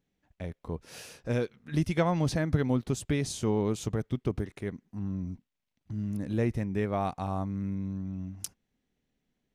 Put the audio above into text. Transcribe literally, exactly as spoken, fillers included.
Ecco, eh, litigavamo sempre molto spesso, soprattutto perché mm, mm, lei tendeva a, mm,